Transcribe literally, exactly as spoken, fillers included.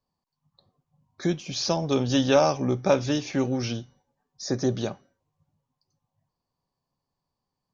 Que du sang d'un vieillard le pavé fût rougi, c'était bien.